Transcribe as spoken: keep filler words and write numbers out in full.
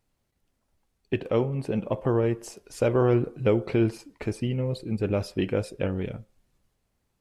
It owns and operates several locals casinos in the Las Vegas area.